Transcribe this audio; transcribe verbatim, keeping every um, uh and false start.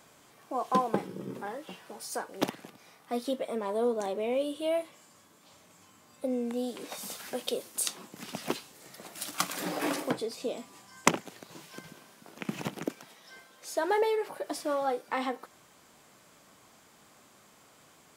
Well, all of my art, well, some, yeah. I keep it in my little library here, in these buckets, which is here. Some I made of, so like I have